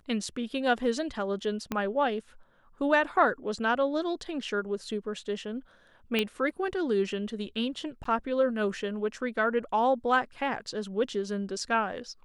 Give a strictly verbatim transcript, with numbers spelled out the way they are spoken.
In speaking of his intelligence, my wife, who at heart was not a little tinctured with superstition, made frequent allusion to the ancient popular notion which regarded all black cats as witches in disguise.